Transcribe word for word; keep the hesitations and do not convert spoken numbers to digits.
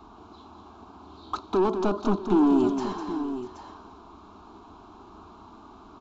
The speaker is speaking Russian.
Кто-то тупеет.